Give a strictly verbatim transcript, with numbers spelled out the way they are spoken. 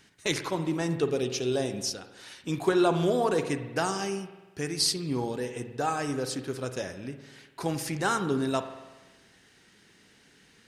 È il condimento per eccellenza, in quell'amore che dai per il Signore e dai verso i tuoi fratelli, confidando nella